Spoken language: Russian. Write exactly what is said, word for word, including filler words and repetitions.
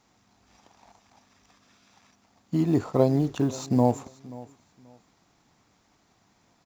или хранитель снов